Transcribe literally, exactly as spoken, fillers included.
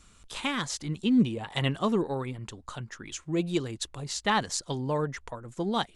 Caste in India and in other Oriental countries regulates by status a large part of the life.